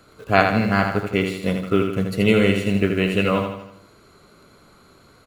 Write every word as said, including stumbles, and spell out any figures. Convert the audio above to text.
The patent applications include continuation, divisional